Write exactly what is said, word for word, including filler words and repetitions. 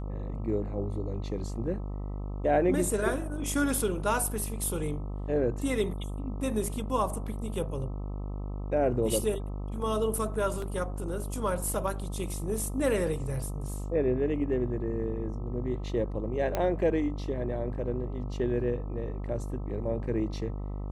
e, göl havuzu olan içerisinde. Yani mesela gittim. Şöyle sorayım, daha spesifik sorayım. Evet. Diyelim ki dediniz ki bu hafta piknik yapalım. Nerede olabilir? İşte Cuma'dan ufak bir hazırlık yaptınız. Cumartesi sabah gideceksiniz. Nerelere gidersiniz? Nerelere gidebiliriz? Bunu bir şey yapalım. Yani Ankara içi, yani Ankara'nın ilçeleri ne kastetmiyorum. Ankara içi.